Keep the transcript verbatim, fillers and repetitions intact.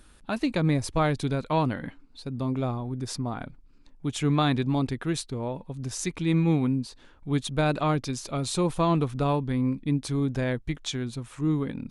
"I think I may aspire to that honor," said Danglars with a smile, which reminded Monte Cristo of the sickly moons which bad artists are so fond of daubing into their pictures of ruin.